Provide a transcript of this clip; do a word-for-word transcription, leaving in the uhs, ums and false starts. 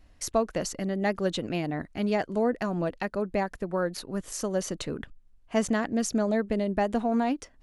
spoke this in a negligent manner, and yet Lord Elmwood echoed back the words with solicitude. "Has not Miss Milner been in bed the whole night?"